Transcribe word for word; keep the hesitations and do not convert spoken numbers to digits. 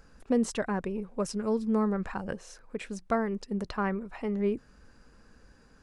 Minster Abbey was an old Norman palace which was burnt in the time of Henry